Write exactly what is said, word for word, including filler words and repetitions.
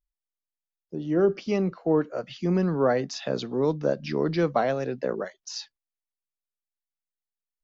The European Court of Human Rights has ruled that Georgia violated their rights.